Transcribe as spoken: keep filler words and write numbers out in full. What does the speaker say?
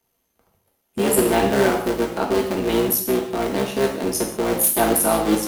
He is a member of the Republican Main Street Partnership and supports Stem Cell Research.